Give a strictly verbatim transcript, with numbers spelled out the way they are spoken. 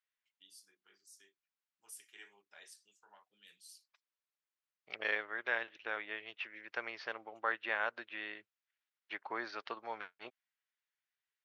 Isso depois você, você querer voltar e se conformar com menos. É verdade, Léo. E a gente vive também sendo bombardeado de, de coisas a todo momento.